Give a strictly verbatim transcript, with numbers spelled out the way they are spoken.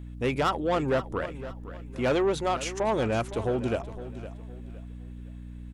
They got one rep ray. The other was not strong enough to hold it up.